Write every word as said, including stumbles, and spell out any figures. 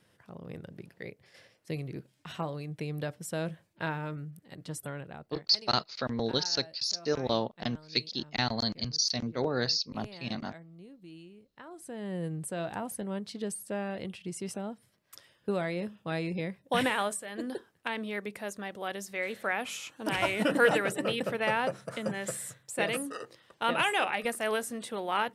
Halloween, that'd be great. So you can do a Halloween themed episode. Um, and just throwing it out there. Book anyway, spot for Melissa uh, Castillo so and Vicky um, Allen in Sandoris, Montana. Our newbie, Allison. So Allison, why don't you just uh, introduce yourself? Who are you? Why are you here? Well, I'm Allison. I'm here because my blood is very fresh, and I heard there was a need for that in this setting. Yes. Um, yes. I don't know. I guess I listen to a lot